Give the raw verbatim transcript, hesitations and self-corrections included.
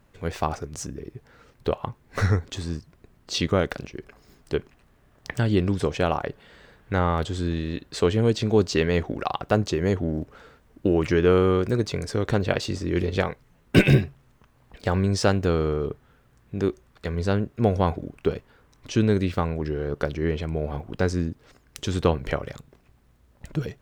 会发生之类的，对啊，就是奇怪的感觉。对，那沿路走下来，那就是首先会经过姐妹湖啦，但姐妹湖我觉得那个景色看起来其实有点像阳明山的那阳明山梦幻湖，对，就那个地方我觉得感觉有点像梦幻湖，但是就是都很漂亮。对，